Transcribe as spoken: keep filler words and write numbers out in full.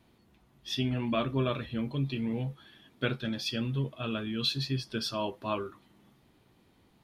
Sin embargo, la región continuó perteneciendo a la diócesis de São Paulo.